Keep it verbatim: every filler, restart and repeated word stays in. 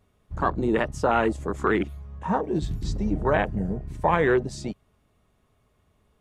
company that size for free. How does Steve Rattner fire the C E O?